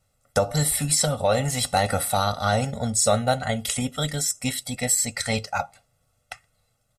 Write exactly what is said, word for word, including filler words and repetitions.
Doppelfüßer rollen sich bei Gefahr ein und sondern ein klebriges, giftiges Sekret ab.